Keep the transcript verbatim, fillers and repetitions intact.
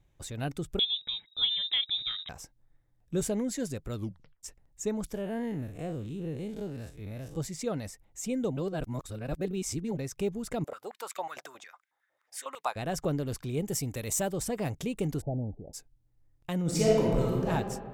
promocionar tus productos. Los anuncios de productos se mostrarán en el mercado libre dentro de las primeras posiciones, siendo Modern Moxolar visibles que buscan productos como el tuyo. Solo pagarás cuando los clientes interesados hagan clic en tus anuncios. Anunciar con Product Ads